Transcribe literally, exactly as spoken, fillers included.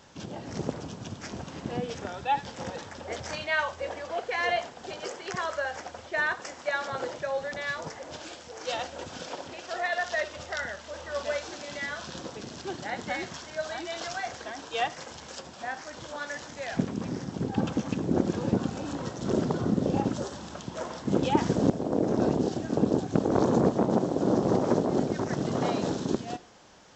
There you go. That's good. And see now, if you look at it, can you see how the shaft is down on the shoulder now? Yes. Keep her head up as you turn her. Push her away from you now. That's it. Seal in into it. Yes. That's what you want her to do. Yes.